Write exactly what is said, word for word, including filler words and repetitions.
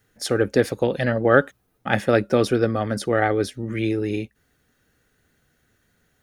sort of difficult inner work, I feel like those were the moments where I was really